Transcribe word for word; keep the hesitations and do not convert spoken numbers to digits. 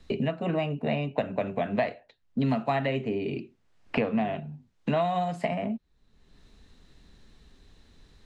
nó cứ loanh quanh quẩn quẩn quẩn vậy. Nhưng mà qua đây thì kiểu là nó sẽ